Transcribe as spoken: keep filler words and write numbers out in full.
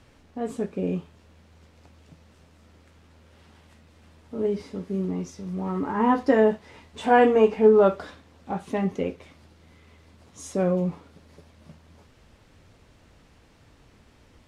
That's okay. At least she'll be nice and warm. I have to try and make her look authentic. So